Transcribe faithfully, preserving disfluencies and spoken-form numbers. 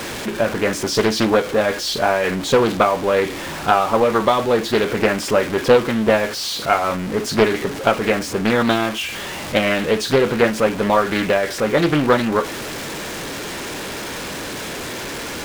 up against the Sidisi Whip decks, uh, and so is Bowblade. Uh, however, Bowblade's good up against like the token decks, um, it's good up against the Mirror Match, and it's good up against like the Mardu decks, like anything running